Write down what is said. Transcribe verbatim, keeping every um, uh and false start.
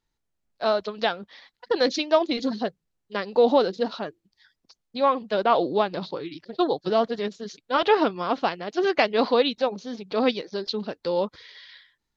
呃，怎么讲？他可能心中其实很难过，或者是很希望得到五万的回礼，可是我不知道这件事情，然后就很麻烦啊。就是感觉回礼这种事情就会衍生出很多